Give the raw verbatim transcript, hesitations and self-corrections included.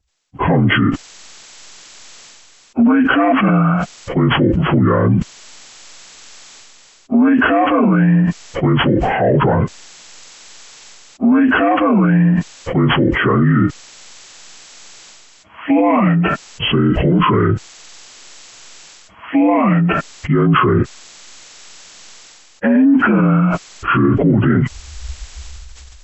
抗拒。recover 恢复复原。recovery 恢复好转。recovery 恢复痊愈。flood 随洪水。flood 淹水。anchor 是固定。